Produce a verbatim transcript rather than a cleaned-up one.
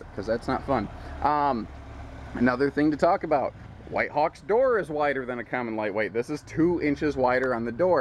because that's not fun. Um, another thing to talk about, White Hawk's door is wider than a common lightweight. This is two inches wider on the door.